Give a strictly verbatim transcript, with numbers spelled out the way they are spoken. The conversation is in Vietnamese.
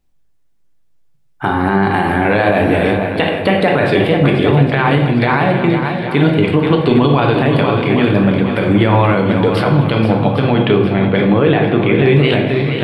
À, à ra là vậy, chắc chắc chắc là sự khác biệt giữa con trai với con gái á, chứ chứ nói thiệt lúc lúc tôi mới qua tôi thấy trời ơi, kiểu như là mình được tự do rồi mình được sống trong một một cái môi trường hoàn toàn mới, là tôi kiểu như thế này